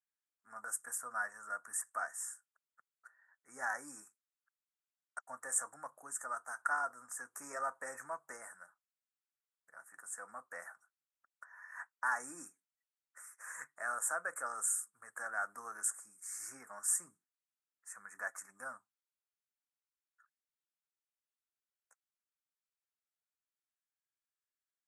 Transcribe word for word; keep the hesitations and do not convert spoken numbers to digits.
uma das personagens lá principais. E aí acontece alguma coisa que ela é atacada, não sei o que, e ela perde uma perna. Ela fica sem uma perna. Aí, ela sabe aquelas metralhadoras que giram assim? Chama de Gatling gun?